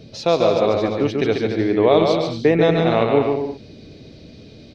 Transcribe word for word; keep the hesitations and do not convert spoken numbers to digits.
Sodes a les indústries individuals venen en el grup